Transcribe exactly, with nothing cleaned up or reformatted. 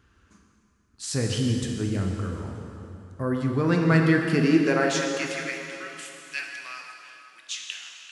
said he to the young girl. "Are you willing, my dear kitty, that I should give you a proof of that love which you doubt?"